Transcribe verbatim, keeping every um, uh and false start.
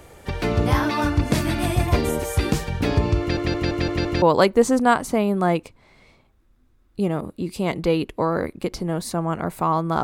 Now I'm living in ecstasy. Well, like, this is not saying, like, you know, you can't date or get to know someone or fall in love.